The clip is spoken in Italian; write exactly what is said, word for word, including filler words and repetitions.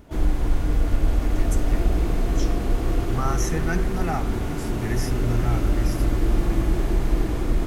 Ma serve anche una laptop, questo deve essere una rana questo.